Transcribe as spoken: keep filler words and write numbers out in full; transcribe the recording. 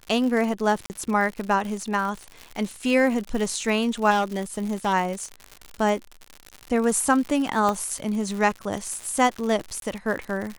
Anger had left its mark about his mouth, and fear had put a strange wildness in his eyes. But there was something else in his reckless, set lips that hurt her.